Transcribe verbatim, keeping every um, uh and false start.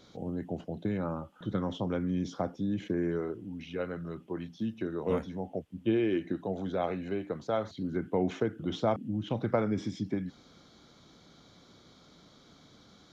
on est confronté à tout un ensemble administratif et, euh, ou je dirais même politique, euh, relativement ouais. compliqué, et que quand vous arrivez comme ça, si vous n'êtes pas au fait de ça, vous ne sentez pas la nécessité de